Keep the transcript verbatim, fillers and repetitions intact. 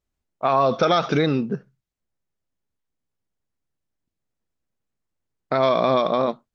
اه طلع ترند. اه اه اه